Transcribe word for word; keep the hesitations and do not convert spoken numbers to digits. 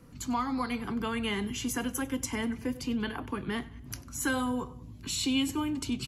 Tomorrow morning I'm going in. She said it's like a ten, fifteen minute appointment. So she is going to teach